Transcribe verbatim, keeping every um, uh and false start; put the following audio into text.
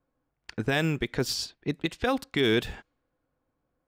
then, because it, it felt good,